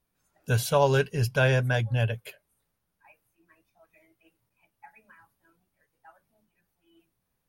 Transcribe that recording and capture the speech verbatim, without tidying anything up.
The solid is diamagnetic.